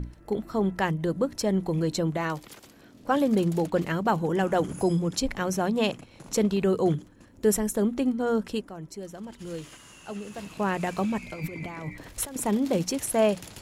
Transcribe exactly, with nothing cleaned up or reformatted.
cũng không cản được bước chân của người trồng đào. Khoác lên mình bộ quần áo bảo hộ lao động cùng một chiếc áo gió nhẹ, chân đi đôi ủng. Từ sáng sớm tinh mơ khi còn chưa rõ mặt người, ông Nguyễn Văn Khoa đã có mặt ở vườn đào, săm sắn đẩy chiếc xe